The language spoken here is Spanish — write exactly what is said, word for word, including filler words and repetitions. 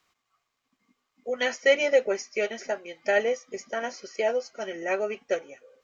Una serie de cuestiones ambientales están asociados con el lago Victoria.